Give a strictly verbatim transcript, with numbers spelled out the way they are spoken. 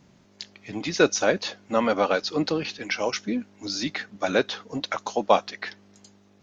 In dieser Zeit nahm er bereits Unterricht in Schauspiel, Musik, Ballett und Akrobatik.